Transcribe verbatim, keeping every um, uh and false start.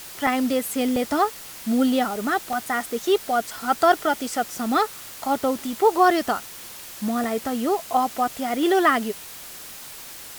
Prime day सेलले त मूल्यहरूमा पचासदेखि पचहत्तर प्रतिशतसम्म कटौती पो गर्यो त। मलाई त यो अपत्यारिलो लाग्यो।